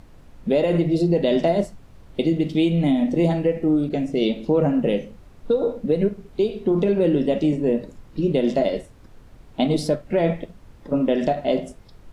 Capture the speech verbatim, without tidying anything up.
Whereas if you see the delta S, it is between uh, three hundred to, you can say, four hundred. So when you take total value, that is the P delta S, and you subtract from delta H,